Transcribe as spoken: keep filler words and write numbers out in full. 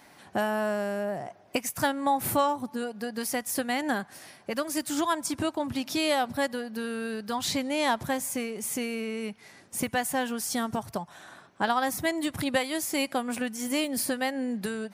euh, extrêmement fort de, de, de cette semaine. Et donc c'est toujours un petit peu compliqué après de, de, d'enchaîner après ces, ces, ces passages aussi importants. Alors la semaine du prix Bayeux, c'est, comme je le disais, une semaine de